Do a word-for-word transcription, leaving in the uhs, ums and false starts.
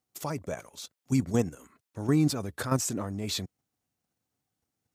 fight battles, we win them. Marines are the constant our nation